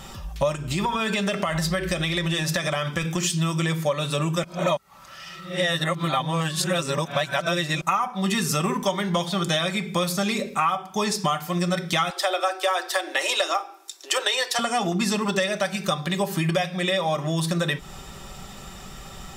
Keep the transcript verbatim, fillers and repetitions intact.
और give away के अंदर पार्टिसिपेट करने के लिए मुझे इंस्टाग्राम पे कुछ दिनों के लिए फॉलो जरूर करना। आप मुझे जरूर कमेंट बॉक्स में बताइएगा कि पर्सनली आपको इस स्मार्टफोन के अंदर क्या अच्छा लगा, क्या अच्छा नहीं लगा। जो नहीं अच्छा लगा वो भी जरूर बताइएगा ताकि कंपनी को फीडबैक मिले और वो उसके अंदर